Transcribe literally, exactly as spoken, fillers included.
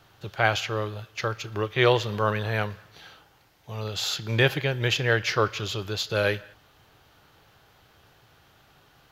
the pastor of the church at Brook Hills in Birmingham, one of the significant missionary churches of this day.